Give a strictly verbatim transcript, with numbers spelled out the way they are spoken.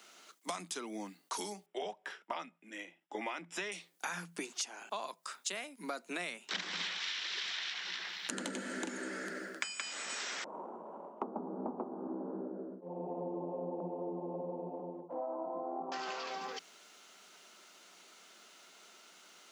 Bantelwon. Ku. Ok. Bantne. Kumantse. Ah, pincha. Ok. Che. Batne.